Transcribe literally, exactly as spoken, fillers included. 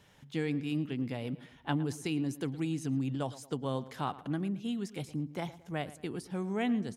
during the England game and was seen as the reason we lost the World Cup. And I mean, he was getting death threats. It was horrendous.